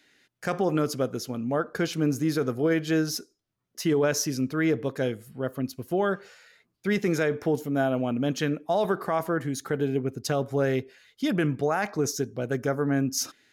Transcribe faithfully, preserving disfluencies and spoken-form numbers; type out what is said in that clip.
Couple of notes about this one. Mark Cushman's These Are the Voyages, T O S Season three, a book I've referenced before. Three things I pulled from that I wanted to mention. Oliver Crawford, who's credited with the teleplay, he had been blacklisted by the government